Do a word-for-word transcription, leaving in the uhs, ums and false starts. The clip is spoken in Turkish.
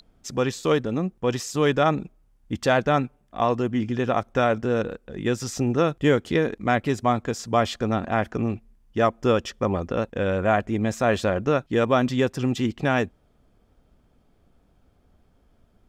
Barış Soydan'ın Barış Soydan içeriden aldığı bilgileri aktardığı yazısında diyor ki Merkez Bankası Başkanı Erkan'ın yaptığı açıklamada, e, verdiği mesajlarda yabancı yatırımcıyı ikna